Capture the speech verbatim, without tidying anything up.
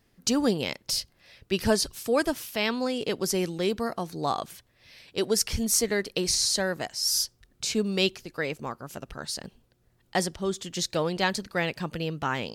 doing it because for the family, it was a labor of love. It was considered a service to make the grave marker for the person, as opposed to just going down to the granite company and buying